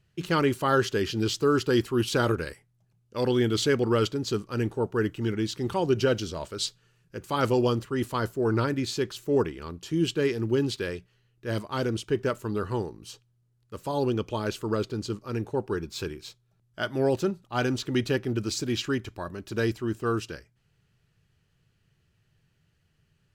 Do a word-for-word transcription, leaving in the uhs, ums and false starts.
County Fire Station this Thursday through Saturday. Elderly and disabled residents of unincorporated communities can call the judge's office at five oh one, three five four, nine six four oh on Tuesday and Wednesday to have items picked up from their homes. The following applies for residents of unincorporated cities. At Morrilton, items can be taken to the City Street Department today through Thursday.